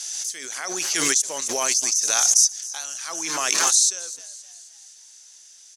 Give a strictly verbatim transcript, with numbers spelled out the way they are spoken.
through how we can respond wisely to that and how we might serve